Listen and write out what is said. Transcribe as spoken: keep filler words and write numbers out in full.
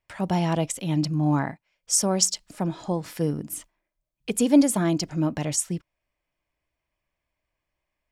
probiotics, and more, sourced from whole foods. It's even designed to promote better sleep.